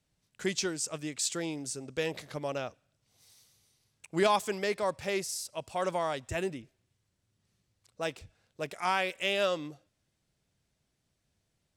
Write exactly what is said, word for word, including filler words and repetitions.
Creatures of the extremes, and the band can come on out. We often make our pace a part of our identity. Like, like I am